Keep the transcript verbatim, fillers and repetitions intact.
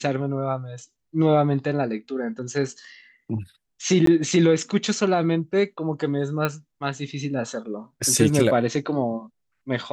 echarme nuevamente, nuevamente en la lectura. Entonces, si, si lo escucho solamente, como que me es más, más difícil hacerlo. Entonces sí, me claro. parece como mejor